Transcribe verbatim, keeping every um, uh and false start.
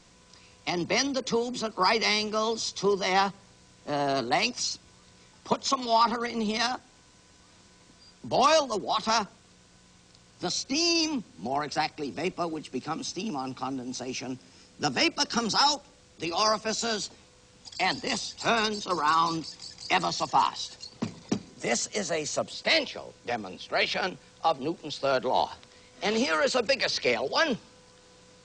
and bend the tubes at right angles to their uh, lengths. Put some water in here. Boil the water. The steam, more exactly vapor, which becomes steam on condensation, the vapor comes out the orifices, and this turns around ever so fast. This is a substantial demonstration of Newton's third law. And here is a bigger scale one.